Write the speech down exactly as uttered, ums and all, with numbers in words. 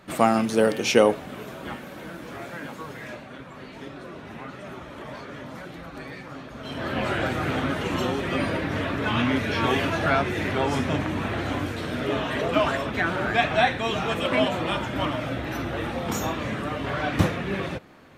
firearms there at the show. That, that goes with the